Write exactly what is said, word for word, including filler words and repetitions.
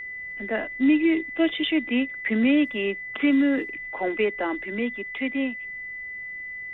다 미기 도치슈디 피메기 팀 공배당 피메기 트레이딩